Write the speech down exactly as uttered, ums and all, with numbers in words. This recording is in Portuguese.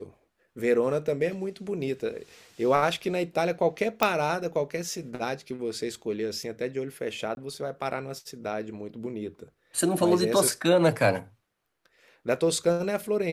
Verona também é muito bonita. Eu acho que na Itália, qualquer parada, qualquer cidade que você escolher assim, até de olho fechado, você vai parar numa cidade muito bonita. Você não falou Mas de essas Toscana, cara. da Toscana é a Florença.